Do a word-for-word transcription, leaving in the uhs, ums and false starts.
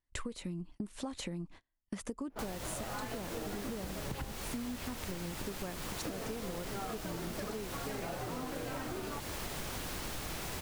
twittering and fluttering as the good birds set to work with a will, singing happily over the work which their dear Lord had given them to do.